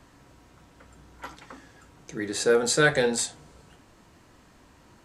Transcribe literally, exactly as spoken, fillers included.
Three to seven seconds.